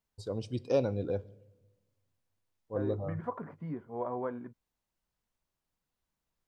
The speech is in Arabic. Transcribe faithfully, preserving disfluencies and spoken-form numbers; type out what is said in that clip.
يعني مش بيتقانى من الاخر آه، مش ولا؟ بيفكر كتير، هو هو اللي